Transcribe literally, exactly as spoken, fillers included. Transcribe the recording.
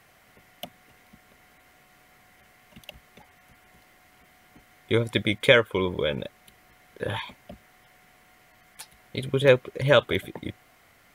You have to be careful when... Uh, it would help help if you